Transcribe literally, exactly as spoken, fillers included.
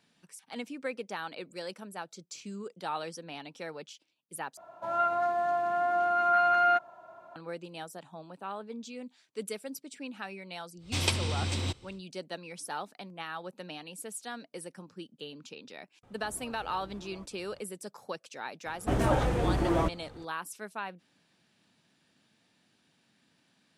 And if you break it down, it really comes out to two dollars a manicure, which is absolutely Unworthy Nails at Home with Olive and June. The difference between how your nails used to look when you did them yourself and now with the Mani system is a complete game changer. The best thing about Olive and June too is it's a quick dry. Dries in about one minute, lasts for five